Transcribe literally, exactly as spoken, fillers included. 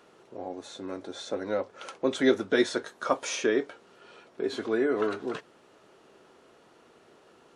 while the cement is setting up. Once we have the basic cup shape, basically, we're, we're